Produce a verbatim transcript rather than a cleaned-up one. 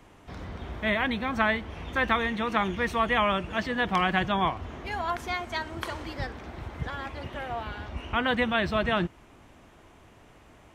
哎、欸，啊，你刚才在桃园球场被刷掉了，啊，现在跑来台中哦？因为我要现在加入兄弟的啦啦队 girl 啊。啊，乐天把你刷掉。